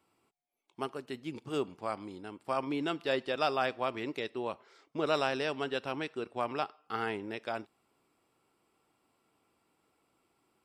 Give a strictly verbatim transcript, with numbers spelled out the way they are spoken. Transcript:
มันก็จะยิ่งเพิ่มความมีน้ำความมีน้ำใจจะละลายความเห็นแก่ตัวเมื่อละลายแล้วมันจะทำให้เกิดความละอายในการ